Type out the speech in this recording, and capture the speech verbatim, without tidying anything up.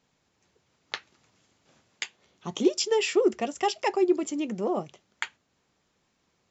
отличная шутка расскажи какой нибудь анекдот